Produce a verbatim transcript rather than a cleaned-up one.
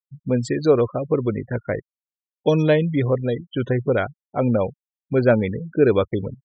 मोनसे जर'खा फोरबोनि थाखाय अनलाइन बिहरनाय जुथाइफोरा आंनाव मोजाङैनो गोरोबाखैमोन।